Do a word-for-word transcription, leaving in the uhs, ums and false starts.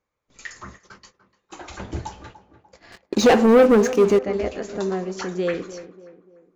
Я в Мурманске где-то лето становится девять.